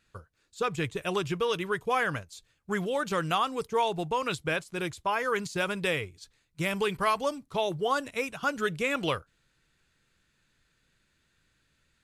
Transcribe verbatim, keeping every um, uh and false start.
Subject to eligibility requirements. Rewards are non-withdrawable bonus bets that expire in seven days. Gambling problem? Call one eight hundred gambler.